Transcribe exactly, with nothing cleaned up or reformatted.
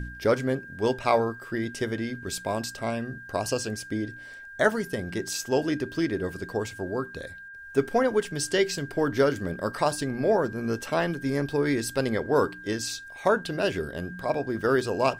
Judgment, willpower, creativity, response time, processing speed, everything gets slowly depleted over the course of a workday. The point at which mistakes and poor judgment are costing more than the time that the employee is spending at work is hard to measure and probably varies a lot